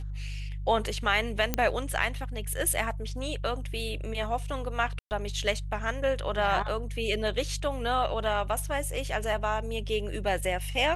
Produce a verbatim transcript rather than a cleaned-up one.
Und ich meine, wenn bei uns einfach nichts ist, er hat mich nie irgendwie mir Hoffnung gemacht oder mich schlecht behandelt oder Ja, irgendwie in eine Richtung, ne, oder was weiß ich. Also er war mir gegenüber sehr fair.